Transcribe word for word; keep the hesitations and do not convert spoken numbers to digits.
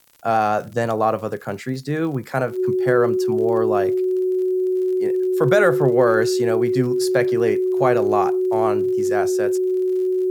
uh, than a lot of other countries do. We kind of compare them to more like, for better or for worse, you know, we do speculate quite a lot on these assets.